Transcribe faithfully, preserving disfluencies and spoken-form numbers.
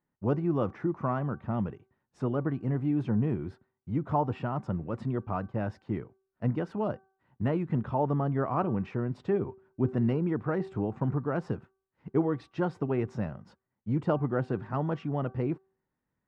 Whether you love true crime or comedy, celebrity interviews or news, you call the shots on what's in your podcast queue. And guess what? Now you can call them on your auto insurance too with the Name Your Price tool from Progressive. It works just the way it sounds. You tell Progressive how much you want to pay